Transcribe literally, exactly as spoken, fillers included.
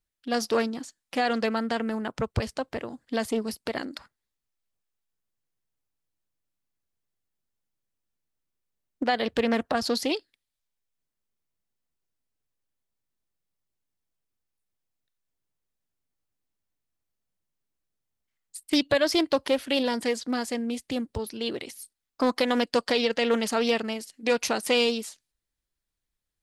Las dueñas quedaron de mandarme una propuesta, pero la sigo esperando. Dar el primer paso, sí. Sí, pero siento que freelance es más en mis tiempos libres. Como que no me toca ir de lunes a viernes, de ocho a seis.